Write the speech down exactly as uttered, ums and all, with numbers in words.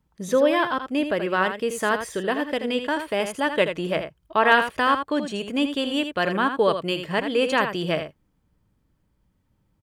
ज़ोया अपने परिवार के साथ सुलह करने का फैसला करती है और आफ़ताब को जीतने के लिए परमा को अपने घर ले जाती है।